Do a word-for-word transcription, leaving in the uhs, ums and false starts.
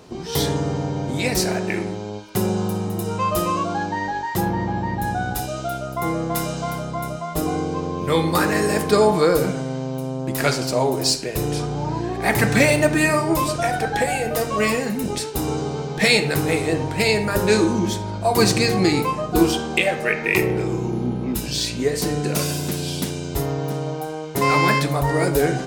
Yes, I do. No money left over because it's always spent. After paying the bills, after paying the rent, paying the man, paying my dues, always gives me those everyday blues. Yes, it does. I went to my brother